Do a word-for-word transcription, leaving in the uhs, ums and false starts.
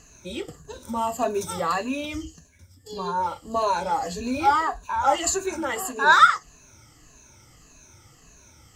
مع فامي ديالي مع مع راجلي. هيا شوفي هنا سيدي